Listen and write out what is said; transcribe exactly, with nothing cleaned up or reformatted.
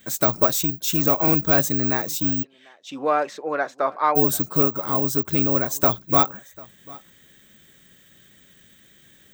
stuff, but she she's her own person in that she she works, all that stuff. I also cook, I also clean, all that stuff, but